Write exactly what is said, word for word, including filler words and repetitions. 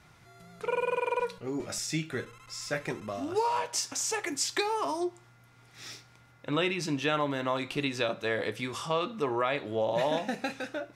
Ooh, a secret second boss. What? A second skull? And ladies and gentlemen, all you kiddies out there, if you hug the right wall,